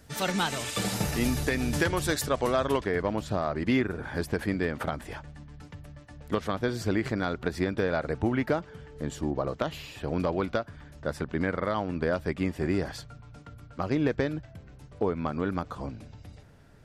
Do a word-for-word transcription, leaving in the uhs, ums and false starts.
Informado. Intentemos extrapolar lo que vamos a vivir este finde en Francia. Los franceses eligen al presidente de la República en su balotage, segunda vuelta, tras el primer round de hace quince días. Marine Le Pen o Emmanuel Macron.